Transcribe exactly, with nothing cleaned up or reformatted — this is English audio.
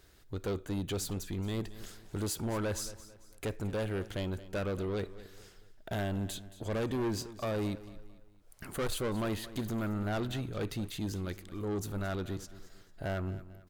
without the adjustments being made. We'll just more or less get them better at playing it that other way. And what I do is I first of all might give them an analogy. I teach using like loads of analogies, um,